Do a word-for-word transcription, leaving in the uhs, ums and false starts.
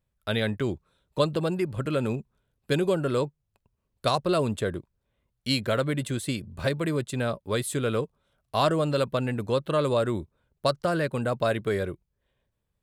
అని అంటూ కొంతమంది భటులను పెనుగొండలో కాపలా ఉంచాడు. ఈ గడబిడి చూసి భయపడి వచ్చిన వైశ్యులలో ఆరు వందల పన్నెండు గోత్రాలవారు పత్తా లేకుండా పారిపోయారు.